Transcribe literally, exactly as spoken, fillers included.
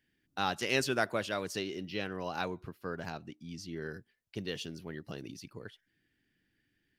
Uh, to answer that question, I would say in general, I would prefer to have the easier conditions when you're playing the easy course.